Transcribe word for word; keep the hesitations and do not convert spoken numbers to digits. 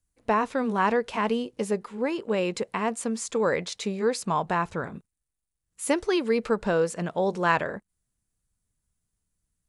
Bathroom ladder caddy is a great way to add some storage to your small bathroom. Simply repurpose an old ladder.